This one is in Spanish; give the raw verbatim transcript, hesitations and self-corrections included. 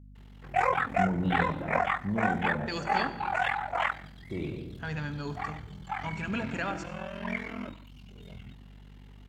Muy linda, muy buena. ¿Te gustó? Sí. A mí también me gustó. Aunque no me lo esperabas.